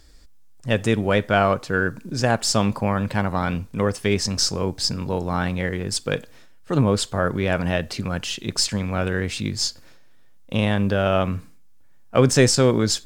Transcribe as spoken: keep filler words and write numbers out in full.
It did wipe out or zapped some corn kind of on north-facing slopes and low-lying areas, but for the most part, we haven't had too much extreme weather issues. And um, I would say so it was